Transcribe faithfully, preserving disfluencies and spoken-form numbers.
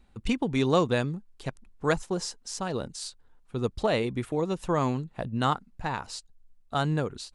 The people below them kept breathless silence, for the play before the throne had not passed unnoticed.